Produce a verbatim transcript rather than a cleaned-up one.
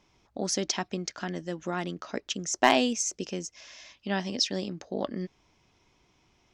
Also tap into kind of the writing coaching space because, you know, I think it's really important.